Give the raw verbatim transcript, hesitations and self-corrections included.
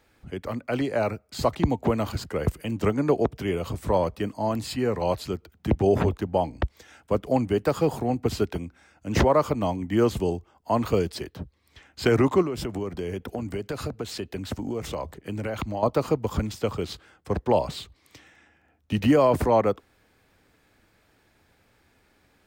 het aan L E R Saki Mokoena geskryf en dringende optrede gevra teen A N C-raadslid Tebogo Tebang, wat onwettige grondbesitting in Swartgenang deels wil aangehits het. Sy roekelose woorde het onwettige besittings veroorsaak en regmatige begunstigdes verplaas. Die D A vra dat